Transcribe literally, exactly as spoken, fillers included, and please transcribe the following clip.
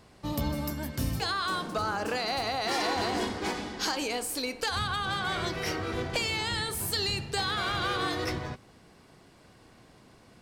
Кабаре. А если так, если так,